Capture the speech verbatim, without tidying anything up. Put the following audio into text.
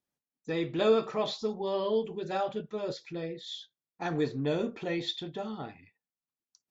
They blow across the world without a birthplace and with no place to die.